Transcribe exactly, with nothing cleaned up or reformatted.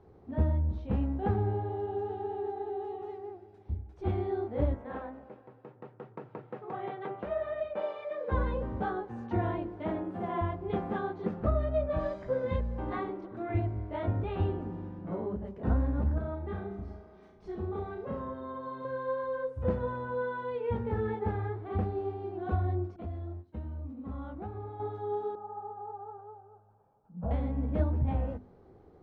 the chamber till there's none. When I'm drowning in a life of strife and sadness, I'll just put in a clip and grip and aim. Oh, the gun will come out tomorrow, so you gotta hang on till tomorrow. Then he'll pay.